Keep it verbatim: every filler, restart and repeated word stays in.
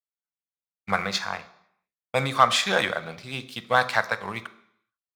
มันไม่ใช่มันมีความเชื่ออยู่อันหนึ่งที่คิดว่า แคตทิกอรี